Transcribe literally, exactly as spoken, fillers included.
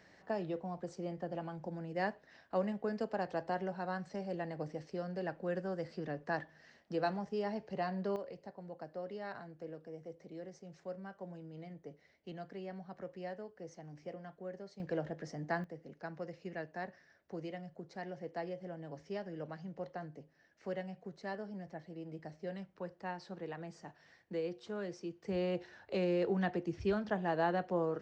y yo como presidenta de la Mancomunidad a un encuentro para tratar los avances en la negociación del Acuerdo de Gibraltar. Llevamos días esperando esta convocatoria ante lo que desde Exteriores se informa como inminente y no creíamos apropiado que se anunciara un acuerdo sin que los representantes del campo de Gibraltar pudieran escuchar los detalles de lo negociado y, lo más importante, fueran escuchados y nuestras reivindicaciones puestas sobre la mesa. De hecho, existe eh, una petición trasladada por